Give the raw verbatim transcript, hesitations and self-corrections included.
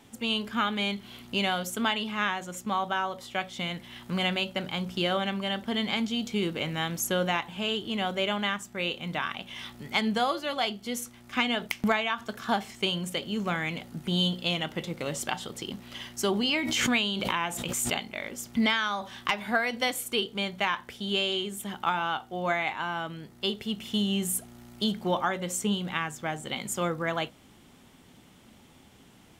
being common. You know, if somebody has a small bowel obstruction, I'm going to make them N P O and I'm going to put an N G tube in them so that, hey, you know, they don't aspirate and die. And those are like just kind of right off the cuff things that you learn being in a particular specialty. So we are trained as extenders. Now, I've heard this statement that P As uh, or um, A P Ps equal are the same as residents, or we're like